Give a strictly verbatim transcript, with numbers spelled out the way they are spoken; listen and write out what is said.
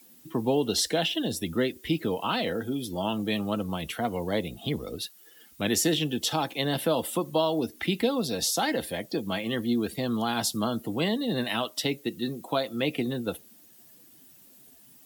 Super Bowl discussion is the great Pico Iyer, who's long been one of my travel writing heroes. My decision to talk N F L football with Pico is a side effect of my interview with him last month when, in an outtake that didn't quite make it into the